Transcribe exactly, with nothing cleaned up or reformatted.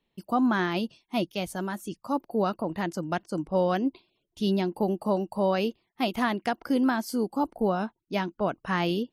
มีความหมายให้แก่สมาชิกครอบครัวของท่านสมบัติสมพรที่ยังคงคงคอยให้ท่านกลับคืนมาสู่ครอบครัวอย่างปลอดภัย